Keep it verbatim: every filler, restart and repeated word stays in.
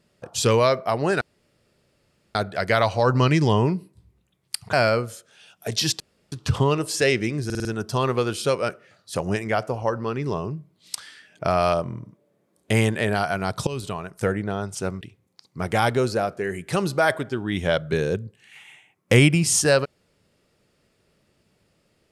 So I, I went, I, I got a hard money loan. I have, I just a ton of savings and a ton of other stuff. So I went and got the hard money loan. Um, and, and I, and I closed on it, thirty-nine seventy. My guy goes out there, he comes back with the rehab bid, eighty-seven